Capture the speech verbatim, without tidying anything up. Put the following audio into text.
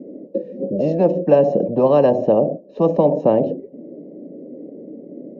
dix-neuf place Dora Lassa, soixante-cinq,